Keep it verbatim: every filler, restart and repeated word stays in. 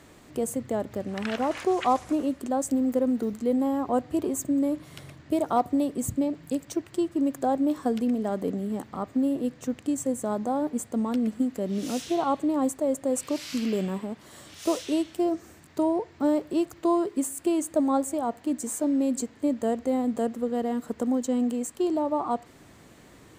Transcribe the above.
कैसे तैयार करना है। रात को आपने एक गिलास नीम गर्म दूध लेना है और फिर इसमें फिर आपने इसमें एक चुटकी की मिकदार में हल्दी मिला देनी है। आपने एक चुटकी से ज़्यादा इस्तेमाल नहीं करनी और फिर आपने आहिस्ता आहिस्ता इसको पी लेना है। तो एक तो एक तो इसके इस्तेमाल से आपके जिस्म में जितने दर्द हैं दर्द वगैरह हैं ख़त्म हो जाएंगे। इसके अलावा आप